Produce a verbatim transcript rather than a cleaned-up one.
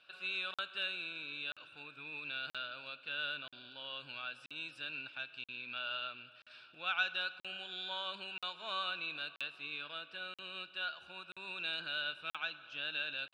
كثيرة يأخذونها وكان الله عزيزا حكيما وعدكم الله مغانم كثيرة تأخذونها فعجل لكم